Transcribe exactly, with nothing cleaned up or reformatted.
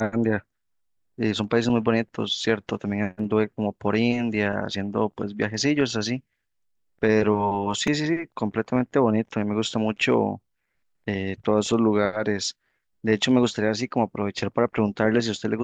Tailandia. Eh, son países muy bonitos, cierto. También anduve como por India haciendo pues viajecillos así. Pero sí, sí, sí, completamente bonito. A mí me gusta mucho eh, todos esos lugares. De hecho, me gustaría así como aprovechar para preguntarle si a usted le